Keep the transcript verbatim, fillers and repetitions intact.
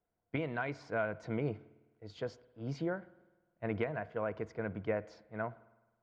being nice uh, to me is just easier. And again, I feel like it's going to beget, you know,